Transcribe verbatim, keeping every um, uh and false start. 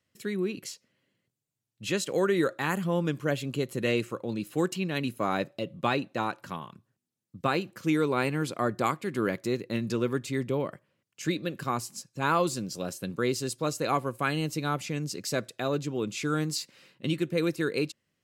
three weeks. Just order your at-home impression kit today for only fourteen ninety-five dollars at Byte dot com. Byte clear liners are doctor-directed and delivered to your door. Treatment costs thousands less than braces, plus they offer financing options, accept eligible insurance, and you could pay with your H